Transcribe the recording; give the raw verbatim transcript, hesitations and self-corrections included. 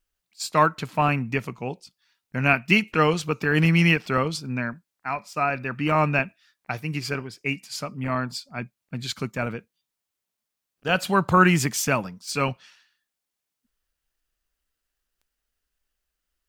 start to find difficult. They're not deep throws, but they're intermediate throws, and they're outside. They're beyond that. I think he said it was eight to something yards. I, I just clicked out of it. That's where Purdy's excelling. So